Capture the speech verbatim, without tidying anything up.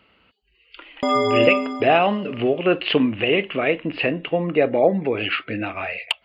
Blackburn wurde zum weltweiten Zentrum der Baumwollspinnerei.